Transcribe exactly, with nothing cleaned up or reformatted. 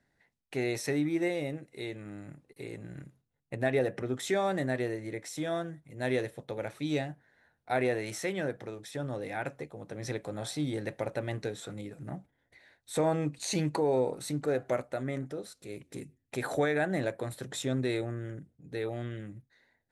que se divide en, en, en, en área de producción, en área de dirección, en área de fotografía, área de diseño de producción o de arte, como también se le conoce, y el departamento de sonido, ¿no? Son cinco, cinco departamentos que, que, que juegan en la construcción de un, de un